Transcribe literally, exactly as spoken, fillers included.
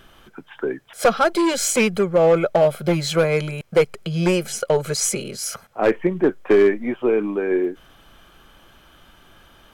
States. So how do you see the role of the Israeli that lives overseas? I think that uh, Israel uh,